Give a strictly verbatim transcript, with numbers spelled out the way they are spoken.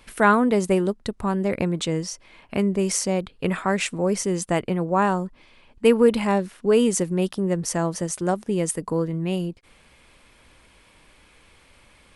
frowned as they looked upon their images, and they said in harsh voices that in a while they would have ways of making themselves as lovely as the Golden Maid.